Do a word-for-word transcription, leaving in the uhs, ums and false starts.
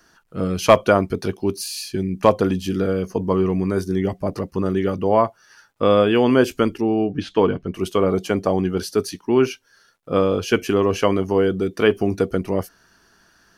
uh, șapte ani petrecuți în toate ligile fotbalului românesc, din Liga a patra până în Liga a doua. Uh, e un meci pentru istoria, pentru istoria recentă a Universității Cluj. Uh, șepcile roșii au nevoie de trei puncte pentru a